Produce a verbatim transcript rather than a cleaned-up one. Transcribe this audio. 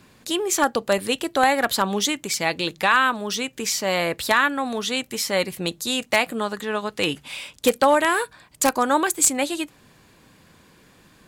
Κίνησα το παιδί και το έγραψα, μου ζήτησε αγγλικά, μου ζήτησε πιάνο, μου ζήτησε ρυθμική, τέκνο, δεν ξέρω εγώ τι. Και τώρα τσακωνόμαστε συνέχεια γιατί